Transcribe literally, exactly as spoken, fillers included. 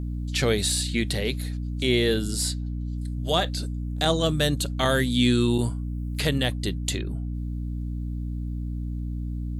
choice you take is, what element are you connected to?